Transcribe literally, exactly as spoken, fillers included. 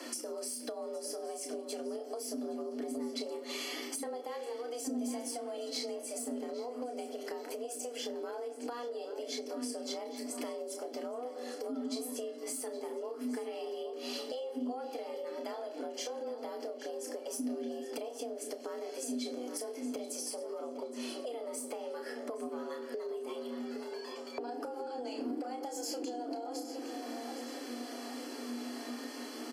цього стону Соловецької тюрми особливого призначення. Саме так, з нагоди сімдесят сьомої річниці Санта-Мохо декілька активістів вшанували пам'ять більше двохсот жертв сталінського терору в урочисті Сандармох в Карелії. І вкотре нагадали про чорну дату української історії – третього листопада тисяча дев'ятсот тридцять сьомого року. Ірина Стеймах побувала на Майдані. Марко Вороний, поета засуджено до розстрілу.